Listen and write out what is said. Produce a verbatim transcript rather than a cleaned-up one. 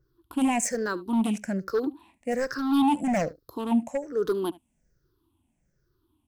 खोला सोनाब बुन्देलखंडखौ देरहाखांनायनि उनाव खरंखौ लुदोंमोन।